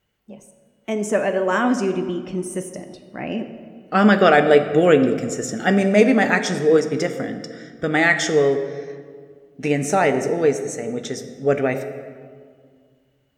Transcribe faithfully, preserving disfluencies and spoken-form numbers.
Yes. And so it allows you to be consistent, right? Oh my God, I'm like boringly consistent. I mean, maybe my actions will always be different, but my actual, the inside is always the same, which is what do I,